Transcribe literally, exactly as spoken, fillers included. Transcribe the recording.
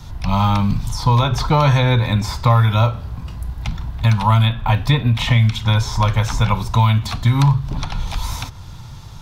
Um, so let's go ahead and start it up and run it. I didn't change this like I said I was going to do.